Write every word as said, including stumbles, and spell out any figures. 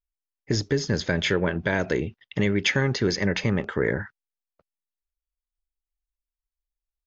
His business venture went badly, and he returned to his entertainment career.